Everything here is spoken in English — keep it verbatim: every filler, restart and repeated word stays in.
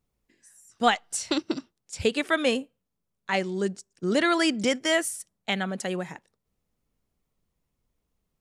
But take it from me. I li- literally did this, and I'm going to tell you what happened.